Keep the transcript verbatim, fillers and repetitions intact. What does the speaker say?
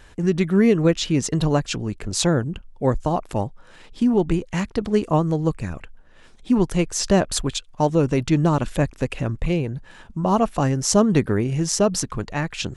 In the degree in which he is intellectually concerned or thoughtful, he will be actively on the lookout. He will take steps which, although they do not affect the campaign, modify in some degree his subsequent actions.